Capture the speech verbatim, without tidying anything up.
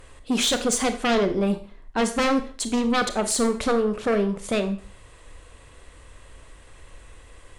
He shook his head violently, as though to be rid of some clinging, cloying thing.